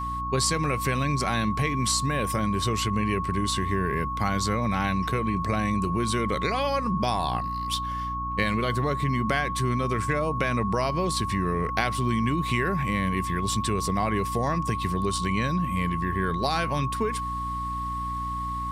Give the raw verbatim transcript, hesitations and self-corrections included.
With similar feelings, I am Peyton Smith. I am the social media producer here at Paizo, and I am currently playing the wizard Lord Barnes. And we'd like to welcome you back to another show, Band of Bravos. If you're absolutely new here, and if you're listening to us on audio form, thank you for listening in. And if you're here live on Twitch,